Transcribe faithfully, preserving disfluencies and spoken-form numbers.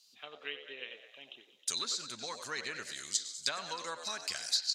Have a great day ahead. Thank you. To listen to more great interviews, download our podcasts